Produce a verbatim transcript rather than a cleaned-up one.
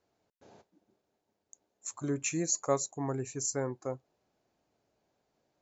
включи сказку малефисента